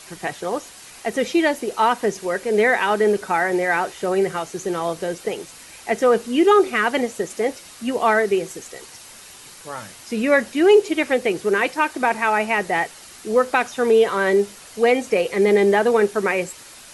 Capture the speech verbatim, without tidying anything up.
professionals. And so she does the office work, and they're out in the car, and they're out showing the houses and all of those things. And so if you don't have an assistant, you are the assistant. Right. So you are doing two different things. When I talked about how I had that workbox for me on Wednesday and then another one for my